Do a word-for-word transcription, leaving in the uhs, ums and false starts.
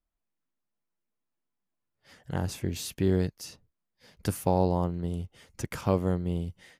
And ask for your Spirit to fall on me, to cover me,